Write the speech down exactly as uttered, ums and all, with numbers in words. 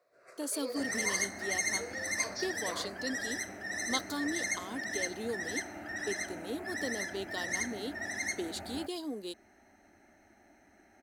تصور بھی نہیں کیا تھا کہ واشنگٹن کی مقامی آرٹ گیلریوں میں اتنے متنوع کارنامے پیش کیے گئے ہوں گے۔